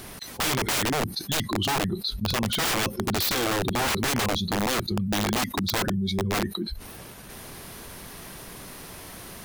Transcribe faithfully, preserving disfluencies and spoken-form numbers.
oleme peagi nüüd liikuvusuuringut, mis annaks ülevaate, kuidas seekaudu uued võimalused on mõjutanud meie liikumisharjumusi ja valikuid.